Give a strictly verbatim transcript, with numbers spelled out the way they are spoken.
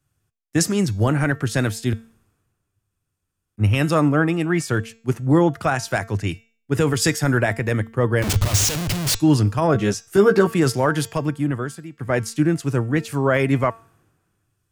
This means one hundred percent of students in hands-on learning and research with world-class faculty. With over six hundred academic programs across seventeen schools and colleges, Philadelphia's largest public university provides students with a rich variety of opportunities